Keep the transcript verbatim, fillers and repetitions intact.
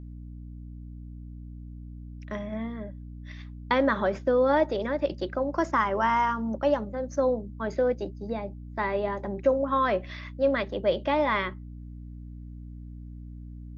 À. Ê, mà hồi xưa á, chị nói thiệt chị cũng có xài qua một cái dòng Samsung. Hồi xưa chị chỉ xài, xài à, tầm trung thôi. Nhưng mà chị bị cái là